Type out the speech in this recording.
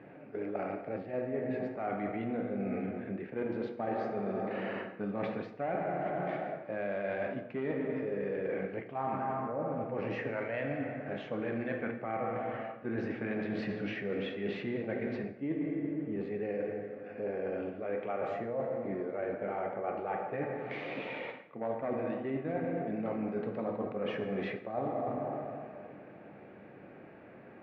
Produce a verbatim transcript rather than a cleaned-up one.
la tragèdia que s'està vivint en, en diferents espais del, del nostre estat eh, i que eh, reclama no? un posicionament solemne per part de les diferents institucions. I així, en aquest sentit, llegiré eh, la declaració i donarem per acabat l'acte. Com a alcalde de Lleida, en nom de tota la corporació municipal,